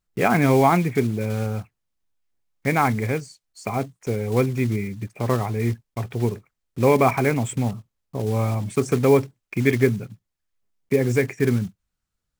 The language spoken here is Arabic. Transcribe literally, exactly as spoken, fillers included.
يعني هو عندي في ال- هنا على الجهاز ساعات آه، والدي بي- بيتفرج على ايه ارطغرل، اللي هو بقى حاليا عثمان. هو المسلسل دوت كبير جدا، في اجزاء كتير منه.